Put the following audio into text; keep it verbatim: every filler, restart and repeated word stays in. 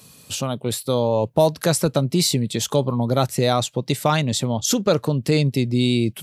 persone questo podcast, tantissimi ci scoprono grazie a Spotify, noi siamo super contenti di